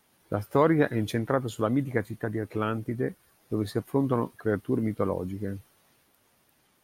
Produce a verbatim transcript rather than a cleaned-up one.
La storia è incentrata sulla mitica città di Atlantide, dove si affrontano creature mitologiche.